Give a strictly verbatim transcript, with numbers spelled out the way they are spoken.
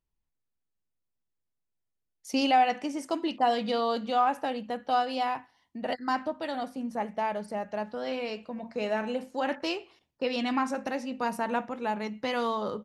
Sí, la verdad que sí es complicado. Yo, yo hasta ahorita todavía remato, pero no sin saltar. O sea, trato de como que darle fuerte, que viene más atrás y pasarla por la red, pero